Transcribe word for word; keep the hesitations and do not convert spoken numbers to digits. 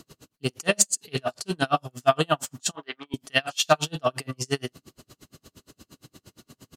Les tests et leur teneur varient en fonction des militaires chargés d'organiser l'événement.